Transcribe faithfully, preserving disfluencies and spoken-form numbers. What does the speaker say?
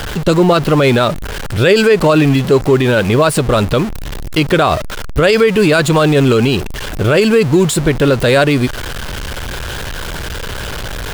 తగుమాత్రమైన railway కాలనీతో కూడిన నివాస ప్రాంతం. ఇక్కడ ప్రైవేటు యాజమాన్యంలోని రైల్వే గూడ్స్ పెట్టెల తయారీ